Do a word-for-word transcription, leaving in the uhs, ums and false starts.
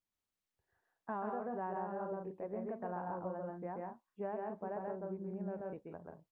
A hores d'ara la Viquipèdia en català o valencià ja ha superat els vint mil articles.